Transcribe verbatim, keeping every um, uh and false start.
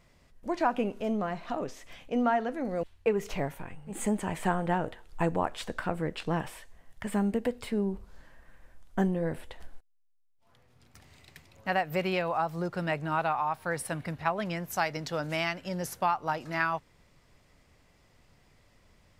We're talking in my house, in my living room. It was terrifying. Since I found out, I watch the coverage less because I'm a bit too unnerved. Now, that video of Luka Magnotta offers some compelling insight into a man in the spotlight now.